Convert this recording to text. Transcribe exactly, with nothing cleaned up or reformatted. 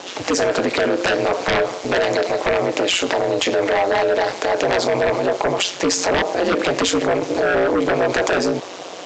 tizenötödikén egy nappal belengednek valamit, és utána nincs időm reagálni rá. Tehát én azt gondolom, hogy akkor most tiszta nap. Egyébként is úgy, gond, úgy gondolom, tehát ez